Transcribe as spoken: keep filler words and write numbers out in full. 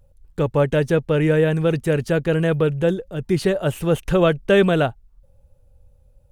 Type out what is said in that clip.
कपाटाच्या पर्यायांवर चर्चा करण्याबद्दल अतिशय अस्वस्थ वाटतंय मला.